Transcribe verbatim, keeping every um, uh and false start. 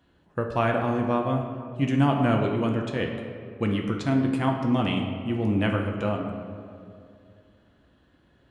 Replied Ali Baba, "You do not know what you undertake. When you pretend to count the money, you will never have done."